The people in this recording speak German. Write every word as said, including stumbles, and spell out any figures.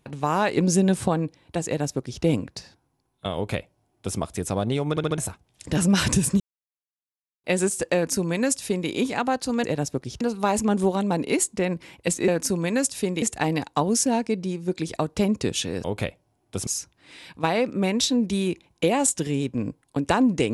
war im Sinne von, dass er das wirklich denkt. Ah, okay. Das macht es jetzt aber nicht unbedingt besser. Das macht es nicht. Es ist äh, zumindest, finde ich, aber zumindest er das wirklich, das weiß man, woran man ist, denn es ist äh, zumindest, finde ich, ist eine Aussage, die wirklich authentisch ist. Okay. Das ist, weil Menschen, die erst reden und dann denken,